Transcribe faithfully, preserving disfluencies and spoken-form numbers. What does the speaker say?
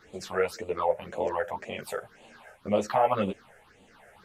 increase risk of developing colorectal cancer. The most common